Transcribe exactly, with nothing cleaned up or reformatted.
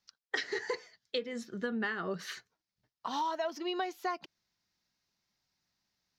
It is the mouth. Oh, that was going to be my second.